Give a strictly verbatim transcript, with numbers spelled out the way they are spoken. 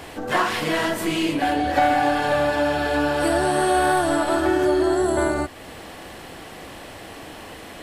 تحيا فينا الآن.